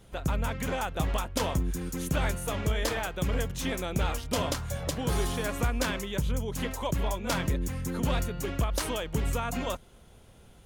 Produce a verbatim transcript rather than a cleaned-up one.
А награда потом. Встань со мной рядом, рэпчина наш дом. Будущее за нами, я живу хип-хоп волнами. Хватит быть попсой, будь заодно.